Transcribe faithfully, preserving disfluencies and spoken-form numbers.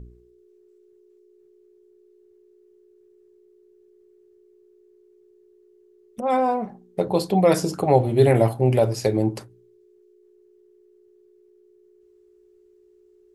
Ah, te acostumbras, es como vivir en la jungla de cemento.